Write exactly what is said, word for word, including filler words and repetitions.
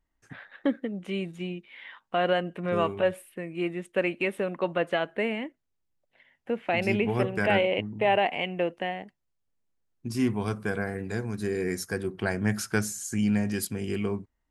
जी जी। और अंत में तो वापस ये जिस तरीके से उनको बचाते हैं, तो जी फाइनली बहुत फिल्म का प्यारा। ये प्यारा एंड होता है। जी बहुत प्यारा एंड है। मुझे इसका जो क्लाइमेक्स का सीन है जिसमें ये लोग